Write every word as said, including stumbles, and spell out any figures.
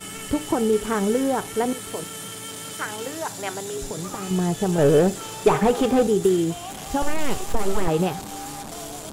ทุกคนมีทางเลือกและมีผลทางเลือกเนี่ยมันมีผลตามมาเสมออยากให้คิดให้ดีๆเพราะว่าปล่อยไหวเนี่ย